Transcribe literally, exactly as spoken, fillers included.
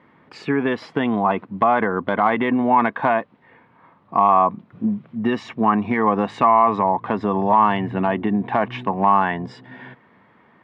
through this thing like butter, but I didn't want to cut uh, this one here with a Sawzall because of the lines, and I didn't touch the lines.